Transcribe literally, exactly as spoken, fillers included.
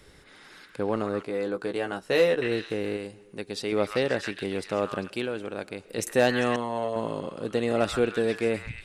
que bueno, de que lo querían hacer, de que, de que se iba a hacer, así que yo estaba tranquilo. Es verdad que este año he tenido la suerte de que